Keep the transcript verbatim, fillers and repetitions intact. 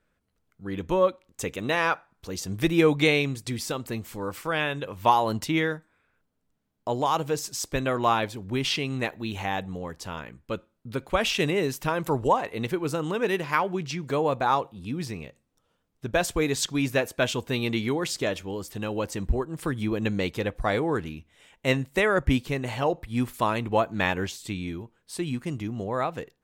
Read a book, take a nap, play some video games, do something for a friend, volunteer. A lot of us spend our lives wishing that we had more time. But the question is, time for what? And if it was unlimited, how would you go about using it? The best way to squeeze that special thing into your schedule is to know what's important for you and to make it a priority. And therapy can help you find what matters to you so you can do more of it.